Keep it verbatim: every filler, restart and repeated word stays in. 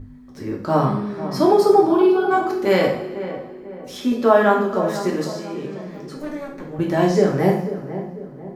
というか、そもそも森がなくてヒートアイランド化をしてるし、そこでやっぱ森大事だよね